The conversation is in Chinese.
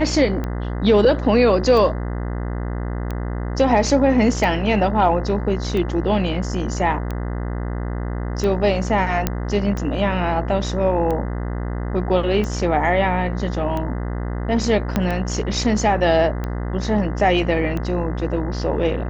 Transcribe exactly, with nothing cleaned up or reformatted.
但是有的朋友就就还是会很想念的话，我就会去主动联系一下，就问一下最近怎么样啊，到时候回国了一起玩呀这种。但是可能其剩下的不是很在意的人就觉得无所谓了。